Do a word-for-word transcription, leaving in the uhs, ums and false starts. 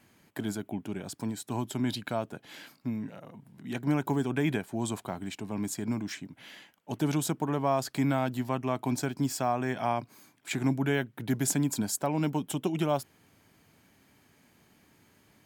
krize kultury, aspoň z toho, co mi říkáte. Jakmile covid odejde v uvozovkách, když to velmi zjednoduším, otevřou se podle vás kina, divadla, koncertní sály a všechno bude, jak kdyby se nic nestalo, nebo co to udělá?